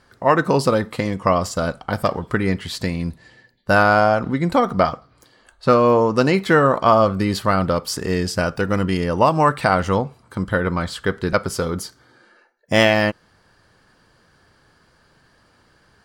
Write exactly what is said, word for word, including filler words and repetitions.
articles that I came across that I thought were pretty interesting that we can talk about. So the nature of these roundups is that they're going to be a lot more casual compared to my scripted episodes. And